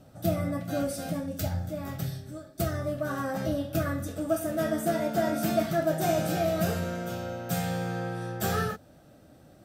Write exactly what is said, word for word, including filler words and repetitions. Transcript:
連絡しが見ちゃって二人はいい感じ噂流されたりして羽ばてて